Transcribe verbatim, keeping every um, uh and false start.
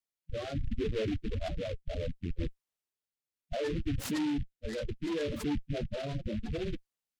trying to get ready for the outright pilot. I was able to see, I got the P S C my balance and